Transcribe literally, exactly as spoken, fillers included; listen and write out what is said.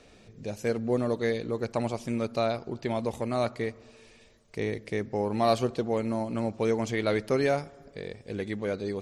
de hacer bueno lo que lo que estamos haciendo estas últimas dos jornadas, que, que, que por mala suerte pues no, no hemos podido conseguir la victoria. Eh, el equipo, ya te digo,